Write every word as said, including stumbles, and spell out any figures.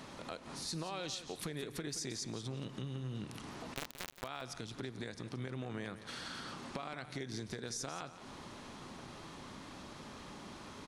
se nós oferecêssemos um, um básica de previdência no primeiro momento para aqueles interessados,